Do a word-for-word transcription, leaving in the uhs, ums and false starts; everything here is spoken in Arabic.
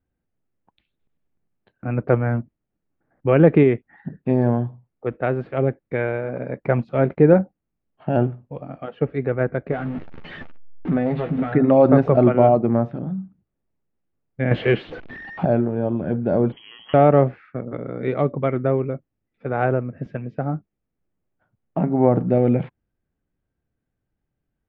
انا تمام. بقول لك ايه، ايوه. كنت عايز اسالك آه، كام سؤال كده حلو. واشوف اجاباتك يعني. ماشي، اشوفك ممكن نقعد مثقف نسأل ولا لا. بعض مثلا. ماشي قشطة. حلو، يلا ابدأ أول. تعرف آه، ايه اكبر دولة في العالم من حيث المساحة؟ أكبر دولة.